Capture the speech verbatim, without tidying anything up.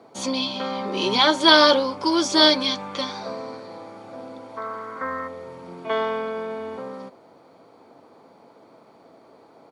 Возьми меня за руку занята.